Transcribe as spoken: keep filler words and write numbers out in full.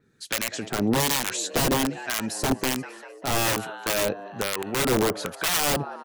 spend extra time learning or studying um, something of the, the Word or works of God,